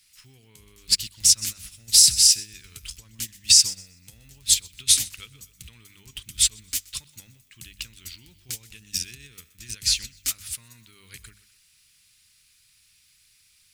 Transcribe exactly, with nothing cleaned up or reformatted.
Pour euh, ce qui concerne la France, c'est euh, trois mille huit cents membres sur deux cents clubs. Dans le nôtre, nous sommes trente membres tous les quinze jours pour organiser euh, des actions afin de récolter